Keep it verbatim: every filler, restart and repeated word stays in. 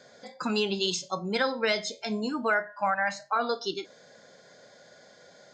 communities of Middle Ridge and Newburgh Corners are located